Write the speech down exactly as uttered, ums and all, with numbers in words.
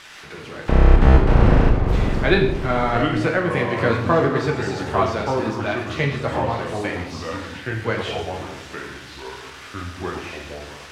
It was right. I didn't uh, reset everything because part of the resynthesis process is that it changes the harmonic phase, which